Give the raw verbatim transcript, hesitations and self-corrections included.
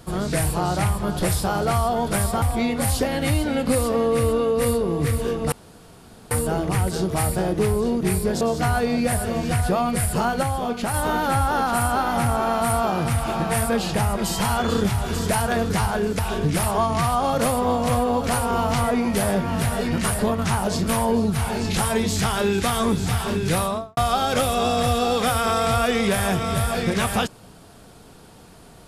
به حرم تو سلام این چنین گو منم از غم دوری سقیه جان هلاکت نوشتم سر در قلب یارو قیه مکن از نو کری سلبم یارو قیه نفس